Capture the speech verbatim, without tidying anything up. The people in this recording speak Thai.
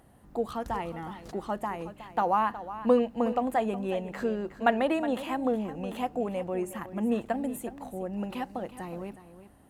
กูเข้าใจนะกูเข้าใจแต่ว่ามึงมึงต้องใจเย็นๆคือมันไม่ได้มีแค่มึงหรือมีแค่กูในบริษัทมันมีตั้งเป็นสิบคนมึงแค่เปิดใจไว้